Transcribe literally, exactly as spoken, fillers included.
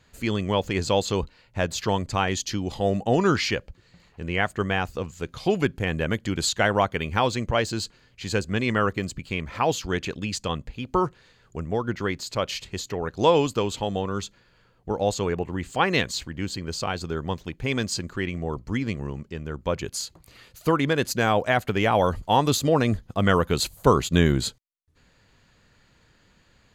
Feeling Wealthy has also had strong ties to home ownership. In the aftermath of the COVID pandemic, due to skyrocketing housing prices, she says many Americans became house rich, at least on paper. When mortgage rates touched historic lows, those homeowners were also able to refinance, reducing the size of their monthly payments and creating more breathing room in their budgets. thirty minutes now after the hour on This Morning, America's First News.